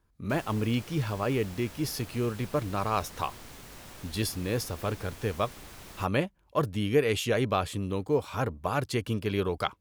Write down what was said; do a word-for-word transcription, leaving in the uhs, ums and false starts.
میں امریکی ہوائی اڈے کی سیکیورٹی پر ناراض تھا جس نے سفر کرتے وقت ہمیں اور دیگر ایشیائی باشندوں کو ہر بار چیکنگ کے لیے روکا۔